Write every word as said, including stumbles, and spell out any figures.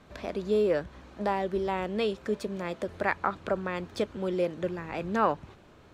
เพเยได้เวลานี่คือจำนายตึกประออกประมาณเจ็ดหมื่นเหรียญดอลลาร์เอ็นโน